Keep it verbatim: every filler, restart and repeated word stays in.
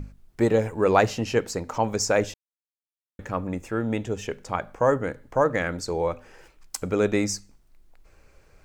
better relationships and conversations in the company through mentorship type pro programs or abilities,